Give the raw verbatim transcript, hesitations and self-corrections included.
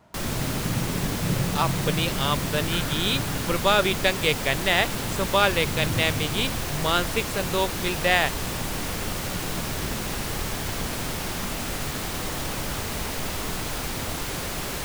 अपनी आमदनी गी प्रभावी ढंगै कन्नै संभालने कन्नै मिगी मानसिक संदोख मिलदा ऐ।